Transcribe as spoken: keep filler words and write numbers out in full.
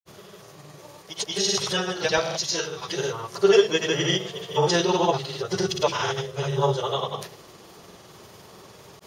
이천십삼 년 대학 질서가 바뀌잖아. 그런 애들이 영재도가 바뀌잖아. 듣도 많이 나오잖아.